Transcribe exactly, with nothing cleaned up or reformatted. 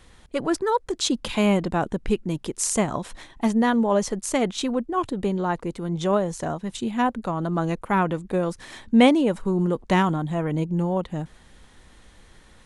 It was not that she cared about the picnic itself. As Nan Wallace had said, she would not have been likely to enjoy herself if she had gone among a crowd of girls, many of whom looked down on her and ignored her.